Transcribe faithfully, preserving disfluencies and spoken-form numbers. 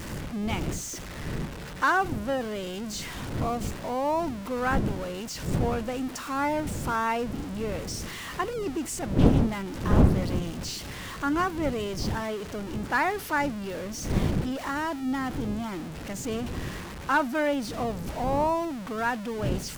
Next, average of all graduates for the entire five years. Anong ibig sabihin ng average? Ang average ay itong entire five years, i-add natin yan kasi average of all graduates